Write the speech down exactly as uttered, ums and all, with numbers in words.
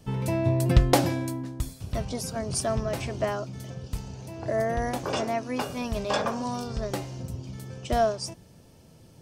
I've just learned so much about Earth and everything and animals and just